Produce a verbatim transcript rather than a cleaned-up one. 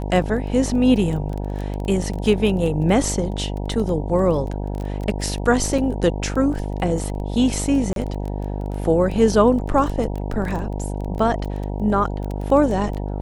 whatever his medium, is giving a message to the world, expressing the truth as he sees it, for his own profit perhaps, but not for that